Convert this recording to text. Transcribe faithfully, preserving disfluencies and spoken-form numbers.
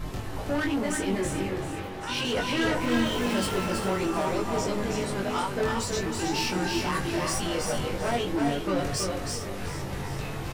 Recording this interview, she apparently has been recording all of his interviews with authors to ensure the accuracy of what they write in their books.